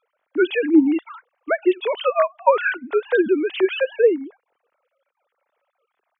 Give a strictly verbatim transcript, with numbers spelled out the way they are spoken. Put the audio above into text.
Monsieur le ministre, ma question se rapproche de celle de Monsieur Chassaigne.